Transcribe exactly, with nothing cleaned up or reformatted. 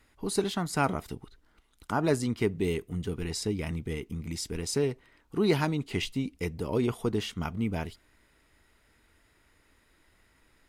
حوصله‌اش هم سر رفته بود. قبل از اینکه به اونجا برسه، یعنی به انگلیس برسه، روی همین کشتی ادعای خودش مبنی بر